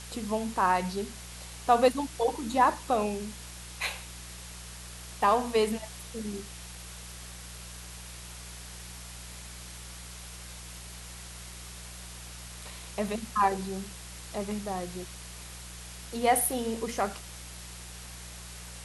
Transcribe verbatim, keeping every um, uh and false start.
de vontade. Talvez um pouco de Japão. Talvez, né? Sim. É verdade. É verdade. E assim, o choque